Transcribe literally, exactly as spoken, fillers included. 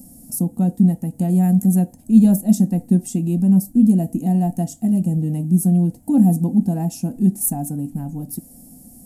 szokkal, tünetekkel jelentkezett, így az esetek többségében az ügyeleti ellátás elegendőnek bizonyult, kórházba utalásra öt százaléknál volt szükség.